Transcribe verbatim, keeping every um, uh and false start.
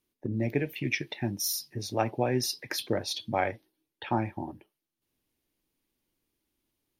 The negative future tense is likewise expressed by "taihon".